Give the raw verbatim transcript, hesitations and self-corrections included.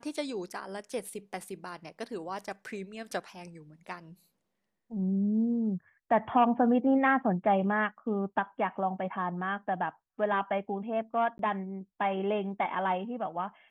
ที่จะอยู่จานละเจ็ดสิบแปดสิบบาทเนี่ยก็ถือว่าจะพรีเมียมจะแพงอยู่เหมือนกันอืมแต่ทองสมิธนี่น่าสนใจมากคือตักอยากลองไปทานมากแต่แบบเวลาไปกรุงเทพก็ดันไปเล็งแต่อะไรที่แบบว่า